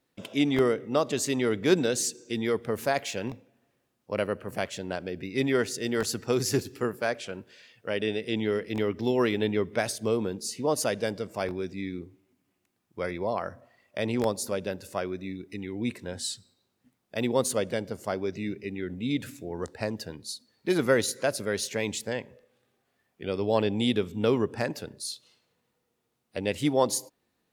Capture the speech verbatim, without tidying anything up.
in your, not just in your goodness, in your perfection, whatever perfection that may be, in your in your supposed perfection, right? In in your in your glory and in your best moments, he wants to identify with you where you are, and he wants to identify with you in your weakness, and he wants to identify with you in your need for repentance. This is a very that's a very strange thing, you know, the one in need of no repentance, and that he wants